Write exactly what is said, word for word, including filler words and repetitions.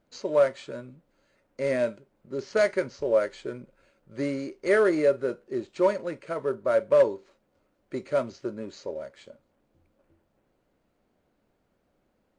selection and the second selection, the area that is jointly covered by both becomes the new selection.